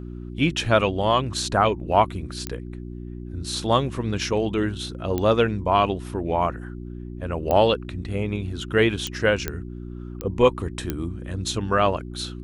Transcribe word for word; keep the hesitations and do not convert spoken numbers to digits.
Each had a long, stout walking stick, and slung from the shoulders a leathern bottle for water, and a wallet containing his greatest treasure, a book or two, and some relics.